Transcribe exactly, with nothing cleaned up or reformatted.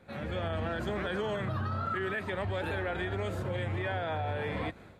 Es, un, es un privilegio, ¿no?, poder celebrar títulos hoy en día. Y